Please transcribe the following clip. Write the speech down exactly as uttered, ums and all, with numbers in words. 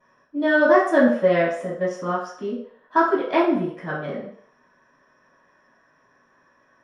"No, that's unfair," said Veslovsky. "How could envy come in?"